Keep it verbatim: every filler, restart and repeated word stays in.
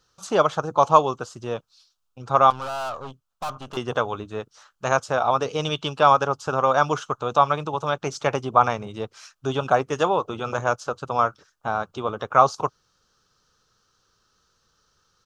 ছি আবার সাথে কথাও বলতেছি যে ধরো আমরা ওই পাবজিতে যেটা বলি যে দেখা যাচ্ছে আমাদের এনিমি টিমকে আমাদের হচ্ছে ধরো অ্যাম্বুশ করতে হবে, তো আমরা কিন্তু প্রথমে একটা স্ট্র্যাটেজি বানাই নিই যে দুইজন গাড়িতে যাব, দুইজন দেখা যাচ্ছে হচ্ছে তোমার আহ, কি বলে এটা ক্রাউস